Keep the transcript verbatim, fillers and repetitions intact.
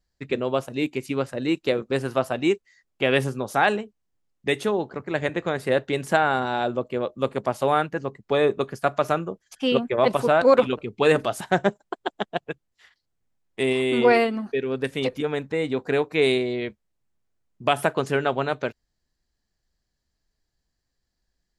que no va a salir, que sí va a salir, que a veces va a salir, que a veces no sale. De hecho, creo que la gente con ansiedad piensa lo que, va- lo que pasó antes, lo que puede, lo que está pasando, lo Sí, que va a el pasar y futuro. lo que puede pasar. Eh, Bueno, pero yo- definitivamente yo creo que basta con ser una buena persona